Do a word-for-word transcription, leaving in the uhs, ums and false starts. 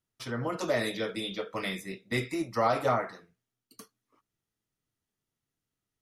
conoscere molto bene i giardini giapponesi, detti "dry garden".